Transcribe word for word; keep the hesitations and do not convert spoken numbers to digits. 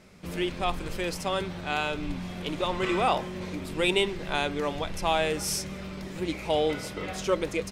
Free car for the first time, um, and he got on really well. It was raining, um, we were on wet tyres, really cold, struggling to get to